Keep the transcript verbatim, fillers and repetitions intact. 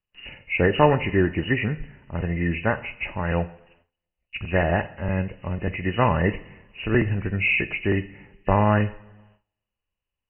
So if I want to do a division, I'm going to use that tile there, and I'm going to divide three hundred sixty by